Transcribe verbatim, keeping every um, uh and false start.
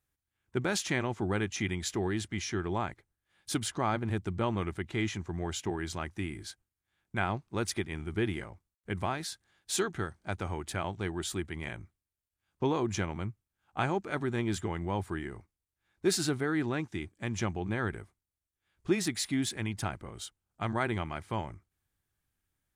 The best channel for Reddit cheating stories. Be sure to like, subscribe, and hit the bell notification for more stories like these. Now, let's get into the video. Advice served her at the hotel they were sleeping in. Hello, gentlemen. I hope everything is going well for you. This is a very lengthy and jumbled narrative. Please excuse any typos. I'm writing on my phone.